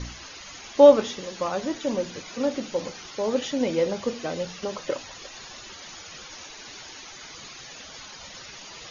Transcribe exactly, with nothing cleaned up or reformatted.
Površinu baze ćemo izračunati pomoću površine jednakostranačnog trokuta.